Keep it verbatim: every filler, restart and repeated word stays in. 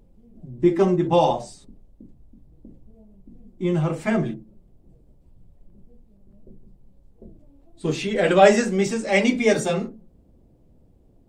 become the boss in her family. So she advises Missus Annie Pearson